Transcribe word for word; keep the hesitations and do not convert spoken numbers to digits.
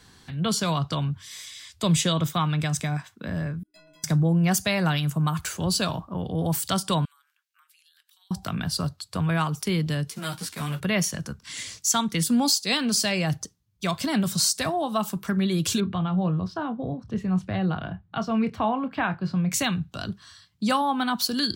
ändå så att de, de körde fram en ganska, eh, ganska många spelare inför matcher och så. Och, och oftast de man ville prata med, så att de var ju alltid eh, tillmötesgående på det sättet. Samtidigt så måste jag ändå säga att jag kan ändå förstå varför Premier League-klubbarna håller så här hårt i sina spelare. Alltså om vi tar Lukaku som exempel. Ja, men absolut.